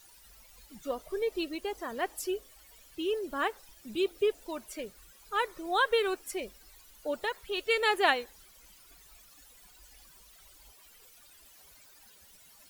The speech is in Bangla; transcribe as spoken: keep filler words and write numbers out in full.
যখনই টিভিটা চালাচ্ছি তিনবার বিপ বিপ করছে আর ধোঁয়া বেরোচ্ছে, ওটা ফেটে না যায়।